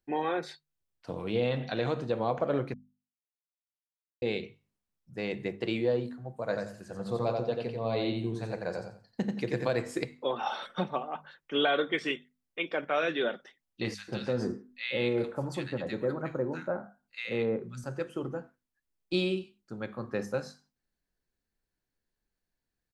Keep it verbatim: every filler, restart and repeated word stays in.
¿Cómo vas? Todo bien. Alejo, te llamaba para lo que de, de, de trivia ahí como para desestresarnos un rato ya que no hay luz en la casa. ¿Qué te parece? Oh, claro que sí. Encantado de ayudarte. Listo. Entonces, eh, ¿cómo funciona? Yo te hago una pregunta eh, bastante absurda y tú me contestas